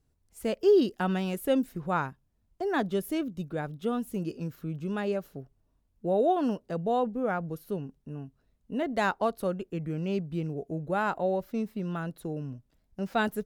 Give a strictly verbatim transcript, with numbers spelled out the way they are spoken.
Sɛ iyi amanyɛsɛm fi hɔ a, ɛna Joseph de Graaf Johnson yɛ mfiridwumayɛfo. Wɔwoo no Ɛbɔɔ-berɛ bosom no, ne da a ɔtɔ do aduonu abien wɔ Oguaa a ɔwɔ Finfin Mantɔɔ mu. Mfante